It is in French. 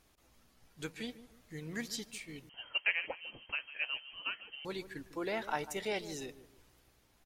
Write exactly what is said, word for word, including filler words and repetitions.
Depuis, une multitude de molécules polaires a été réalisée.